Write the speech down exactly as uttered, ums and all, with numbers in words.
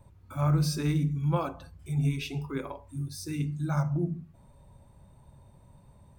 how to say mud in Haitian Creole. You say la boue.